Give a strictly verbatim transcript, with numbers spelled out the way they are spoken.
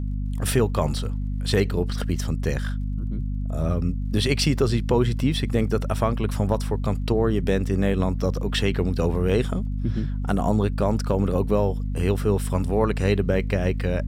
veel kansen. Zeker op het gebied van tech. Um, dus ik zie het als iets positiefs. Ik denk dat afhankelijk van wat voor kantoor je bent in Nederland, dat ook zeker moet overwegen. Mm-hmm. Aan de andere kant komen er ook wel heel veel verantwoordelijkheden bij kijken